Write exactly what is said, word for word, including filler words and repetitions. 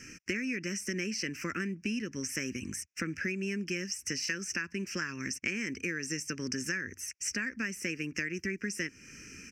They're your destination for unbeatable savings, from premium gifts to show-stopping flowers and irresistible desserts. Start by saving thirty-three percent.